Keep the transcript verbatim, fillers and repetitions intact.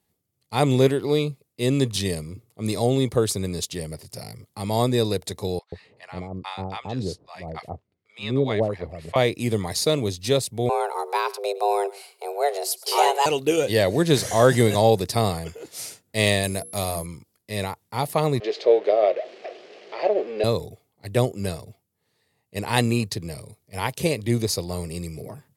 I'm literally in the gym. I'm the only person in this gym at the time. I'm on the elliptical, and I'm I'm, I'm just like, like I, me and the wife were having a fight. Either my son was just born or about to be born, and we're just yeah, that'll do it. Yeah, we're just arguing all the time, and um, and I, I finally just told God, I don't know, I don't know, and I need to know, and I can't do this alone anymore.